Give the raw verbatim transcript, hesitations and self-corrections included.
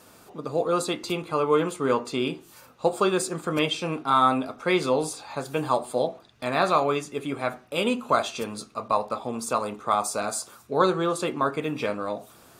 With the Holt Real Estate Team, Keller Williams Realty. Hopefully this information on appraisals has been helpful. And as always, if you have any questions about the home selling process or the real estate market in general,